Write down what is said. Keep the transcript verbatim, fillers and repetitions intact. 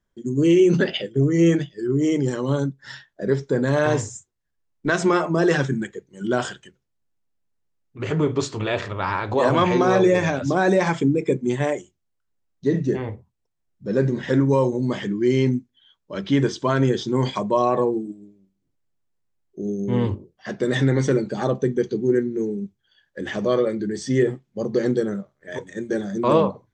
حلوين حلوين حلوين يا مان. عرفت مم. ناس، ناس ما ما لها في النكد من الاخر كده. بيحبوا يتبسطوا بالاخر، يا اجواءهم مان ما حلوه لها والناس. ما لها في النكد نهائي. جد جد. مم. بلدهم حلوة وهم حلوين. واكيد اسبانيا شنو حضارة و... مم. وحتى نحن مثلا كعرب تقدر تقول انه الحضارة الاندونيسية برضو عندنا، يعني عندنا عندنا اه